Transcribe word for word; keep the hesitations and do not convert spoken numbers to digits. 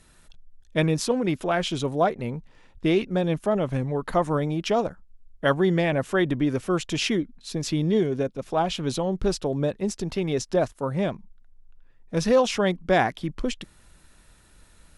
And in so many flashes of lightning, the eight men in front of him were covering each other, every man afraid to be the first to shoot, since he knew that the flash of his own pistol meant instantaneous death for him. As Hale shrank back, he pushed